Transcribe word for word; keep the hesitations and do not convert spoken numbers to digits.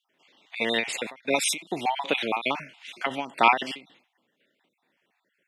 É, você vai dar cinco voltas lá, fica à vontade.